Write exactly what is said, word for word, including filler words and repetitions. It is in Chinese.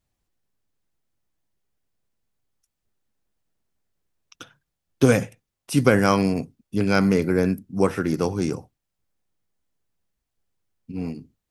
对，基本上应该每个人卧室里都会有。嗯。